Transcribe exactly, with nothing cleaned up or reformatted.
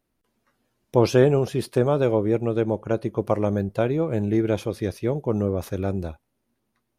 Poseen un sistema de gobierno democrático parlamentario en libre asociación con Nueva Zelanda.